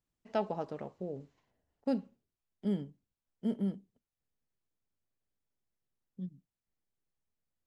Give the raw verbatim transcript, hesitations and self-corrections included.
했다고 하더라고. 그, 응, 응, 응, 응.